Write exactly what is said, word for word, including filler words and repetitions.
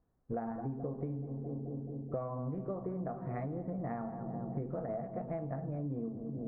là nicotine. Còn nicotine độc hại như thế nào thì có lẽ các em đã nghe nhiều